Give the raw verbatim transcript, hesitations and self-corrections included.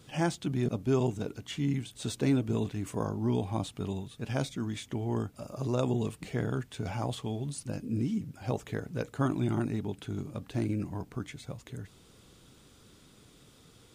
It has to be a bill that achieves sustainability for our rural hospitals. It has to restore a level of care to households that need health care, that currently aren't able to obtain or purchase health care.